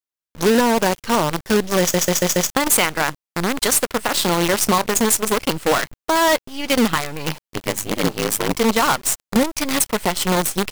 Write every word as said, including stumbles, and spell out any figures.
Bluenile dot com, code LIST. I'm Sandra, and I'm just the professional your small business was looking for. But you didn't hire me, because you didn't use LinkedIn Jobs. LinkedIn has professionals you